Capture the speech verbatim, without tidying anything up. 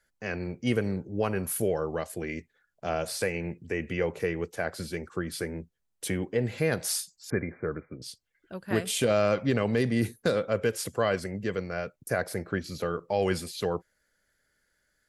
and even one in four roughly uh, saying they'd be okay with taxes increasing to enhance city services. Okay. Which, uh, you know, may be a, a bit surprising given that tax increases are always a sore